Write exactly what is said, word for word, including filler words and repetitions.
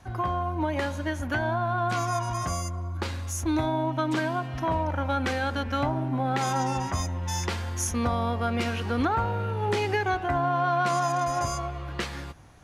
Моя звезда, снова мы оторваны от дома, снова между нами города.